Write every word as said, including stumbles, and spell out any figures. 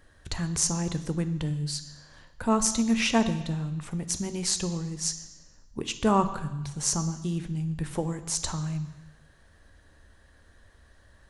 left-hand side of the windows, casting a shadow down from its many stories, which darkened the summer evening before its time.